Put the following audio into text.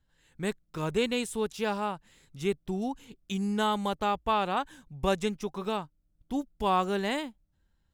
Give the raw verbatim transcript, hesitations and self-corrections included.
में कदें नेईं सोचेआ हा जे तूं इन्ना मता भारा बजन चुकगा! तूं पागल ऐं!